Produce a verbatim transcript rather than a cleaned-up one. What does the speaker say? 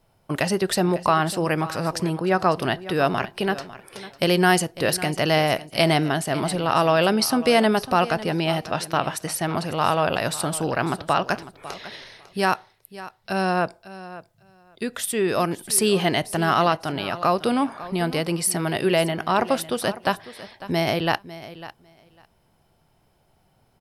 On käsityksen mukaan suurimmaksi osaksi niin kuin jakautuneet työmarkkinat. Eli naiset työskentelee enemmän semmoisilla aloilla, missä on pienemmät palkat ja miehet vastaavasti semmoisilla aloilla, jossa on suuremmat palkat. Ja öö, yksi syy on siihen, että nämä alat on niin jakautunut, niin on tietenkin semmoinen yleinen arvostus, että meillä